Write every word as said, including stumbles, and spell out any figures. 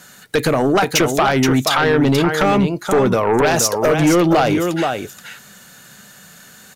that could electrify, that could electrify your retirement, your retirement income, income for the rest, for the rest of your life. Of your life.